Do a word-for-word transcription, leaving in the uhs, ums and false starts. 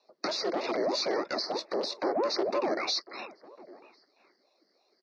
¿Qué se referencia a sus dos papas anteriores?